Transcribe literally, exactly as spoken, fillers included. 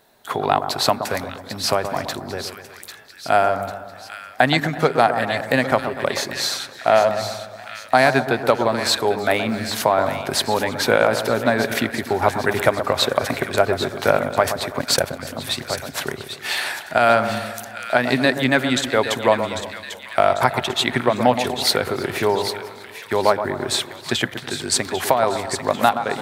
call out to something inside my tool lib. Um, and you can put that in a, in a couple of places. Um, I added the double underscore mains file this morning, so I, I know that a few people haven't really come across it. I think it was added with um, Python two point seven, obviously Python three. Um, and it, you never used to be able to run uh, packages. You could run modules, so if, if your, your library was distributed as a single file, you could run that, but